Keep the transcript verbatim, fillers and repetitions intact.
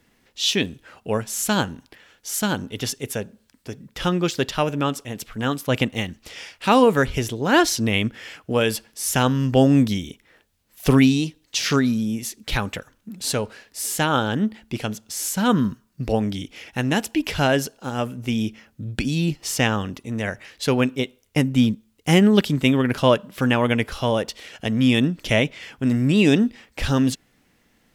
Shun, or san. San, it just it's a the tongue goes to the top of the mouth and it's pronounced like an N. However, his last name was Sambongi, three trees counter. So san becomes Sambongi, and that's because of the B sound in there. So when it, and the N-looking thing, we're going to call it, for now we're going to call it a niun, okay? When the niun comes